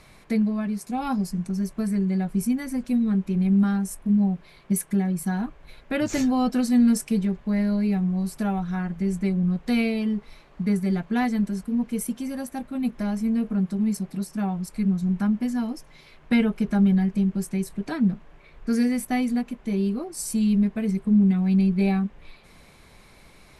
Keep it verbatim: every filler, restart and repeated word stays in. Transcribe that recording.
tengo varios trabajos, entonces pues el de la oficina es el que me mantiene más como esclavizada, pero tengo otros en los que yo puedo, digamos, trabajar desde un hotel, desde la playa, entonces como que sí quisiera estar conectada haciendo de pronto mis otros trabajos que no son tan pesados, pero que también al tiempo esté disfrutando. Entonces esta isla que te digo, sí me parece como una buena idea